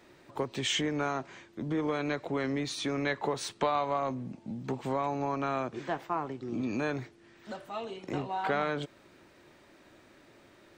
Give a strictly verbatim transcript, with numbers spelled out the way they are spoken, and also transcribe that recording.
Ko tišina, bilo je neku emisiju, neko spava, bukvalno na... Da fali mi. Ne, da fali, da lama.